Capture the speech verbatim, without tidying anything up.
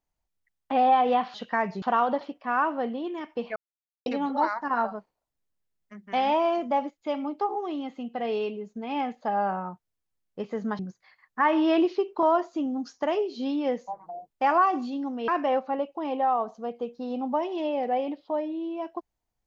É, aí a fralda ficava ali, né, apertada, ele não gostava. Uhum. É, deve ser muito ruim, assim, para eles, né, essa, esses machinhos. Aí ele ficou, assim, uns três dias, peladinho mesmo, sabe? Aí eu falei com ele, ó, você vai ter que ir no banheiro. Aí ele foi e acostumou.